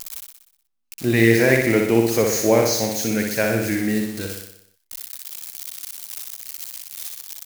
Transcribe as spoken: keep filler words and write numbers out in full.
Les règles d'autrefois sont une cave humide.